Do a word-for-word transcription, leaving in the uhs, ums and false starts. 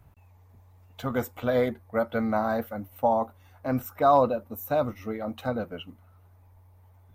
Took his plate, grabbed a knife and fork and scowled at the savagery on television.